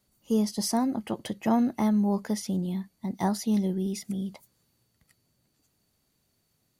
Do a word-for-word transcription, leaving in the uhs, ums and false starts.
He is the son of Doctor John M. Walker Senior and Elsie Louise Mead.